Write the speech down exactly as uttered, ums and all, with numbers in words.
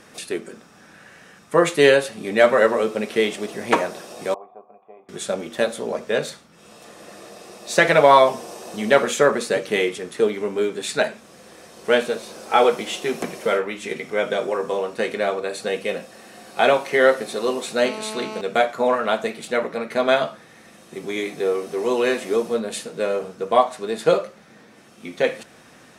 stupid. First is, you never ever open a cage with your hand. You always open a cage with some utensil like this. Second of all, you never service that cage until you remove the snake. For instance, I would be stupid to try to reach in and grab that water bowl and take it out with that snake in it. I don't care if it's a little snake asleep in the back corner and I think it's never going to come out. We, the, the rule is you open the, the, the box with this hook, you take